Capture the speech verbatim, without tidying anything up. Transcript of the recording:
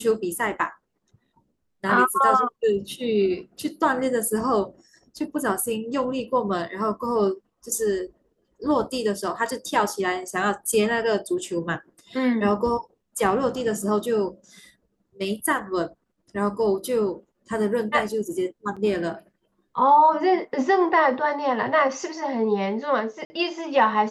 球比赛吧。然后你知道，就是去去锻炼的时候，就不小心用力过猛，然后过后就是落地的时候，他就跳起来想要接那个足球嘛，嗯，然后过后脚落地的时候就没站稳，然后过后就他的韧带就直接断裂了。哦，这韧带断裂了，那是不是很严重啊？是一只脚还